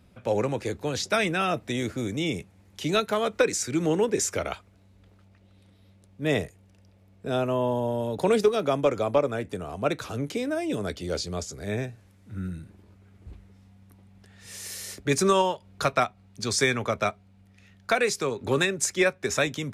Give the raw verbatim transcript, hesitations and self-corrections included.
やっぱ俺も結婚したいなっていうふうに気が変わったりするものですから。ねえ、あのー、この人が頑張る頑張らないっていうのはあまり関係ないような気がしますね。うん。別の方、女性の方、彼氏とごねん付き合って最近